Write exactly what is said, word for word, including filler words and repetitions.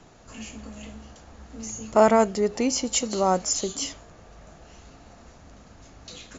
парад две тысячи двадцать